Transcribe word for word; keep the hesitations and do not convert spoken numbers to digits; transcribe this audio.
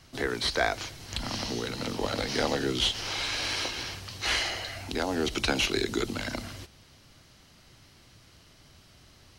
Parent staff. Oh, wait a minute, Wiley. Gallagher's... Gallagher's potentially a good man.